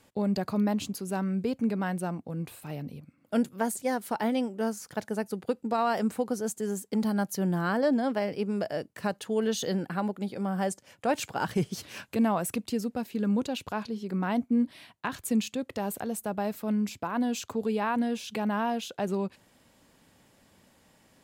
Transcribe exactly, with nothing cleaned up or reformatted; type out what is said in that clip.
Und da kommen Menschen zusammen, beten gemeinsam und feiern eben. Und was ja vor allen Dingen, du hast gerade gesagt, so Brückenbauer im Fokus ist dieses Internationale, ne? Weil eben äh, katholisch in Hamburg nicht immer heißt deutschsprachig. Genau, es gibt hier super viele muttersprachliche Gemeinden, achtzehn Stück, da ist alles dabei von Spanisch, Koreanisch, Ghanaisch, also